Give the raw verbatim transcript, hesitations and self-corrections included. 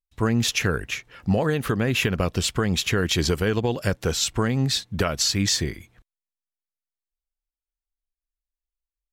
Springs Church. More information about the Springs Church is available at the springs dot c c.